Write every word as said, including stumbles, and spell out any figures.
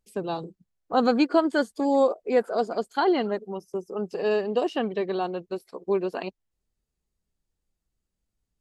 lang. Aber wie kommt es, dass du jetzt aus Australien weg musstest und äh, in Deutschland wieder gelandet bist, obwohl du es eigentlich